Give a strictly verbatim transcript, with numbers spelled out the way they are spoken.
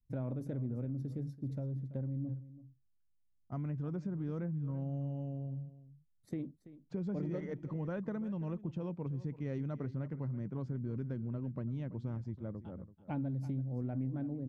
Administrador de servidores, no sé si has escuchado ese término. Administrador de servidores, no. Sí, sí. O sea, sí, eh, como tal el término no lo he escuchado, pero sí sé que hay una persona que pues mete los servidores de alguna compañía, cosas así, claro, claro. Ándale, sí, o la misma nube,